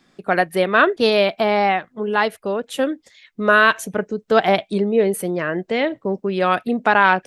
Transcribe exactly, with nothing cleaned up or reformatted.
Nicola Zema, che è un life coach, ma soprattutto è il mio insegnante con cui ho imparato